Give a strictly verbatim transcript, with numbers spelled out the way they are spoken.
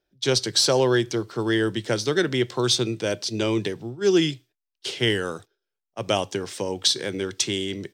just accelerate their career because they're going to be a person that's known to really care about their folks and their team.